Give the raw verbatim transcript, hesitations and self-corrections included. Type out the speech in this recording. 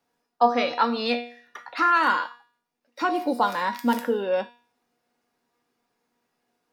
โอเคเอางี้ถ้าเท่าที่กูฟังนะมันคือ